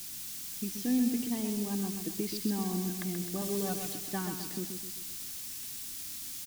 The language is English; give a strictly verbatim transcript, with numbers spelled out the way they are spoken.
He soon became one of the best known and well-loved dance